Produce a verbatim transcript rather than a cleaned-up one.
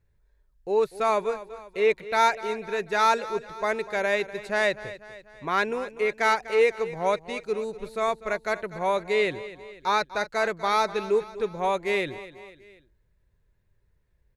ओ सब एक टा इन्द्रजाल उत्पन्न करैत छथि, मानू एकाएक भौतिक रूपसँ प्रकट भऽ गेल आ तकर बाद लुप्त भऽ गेल।